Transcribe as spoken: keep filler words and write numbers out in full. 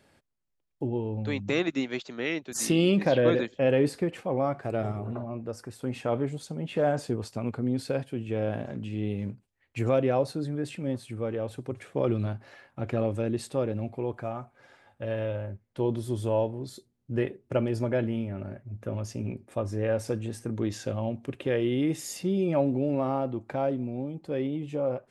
O... Tu entende de investimento? De, Sim, cara, era, era isso que eu ia te falar, cara. Uma das questões-chave é justamente essa, e você está no caminho certo de, de, de variar os seus investimentos, de variar o seu portfólio, né? Aquela velha história, não colocar é, todos os ovos para a mesma galinha, né? Então, assim, fazer essa distribuição, porque aí, se em algum lado cai muito, aí já